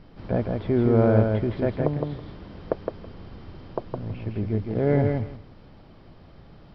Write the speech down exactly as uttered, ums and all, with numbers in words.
Back, back to uh, two seconds. Should be good there.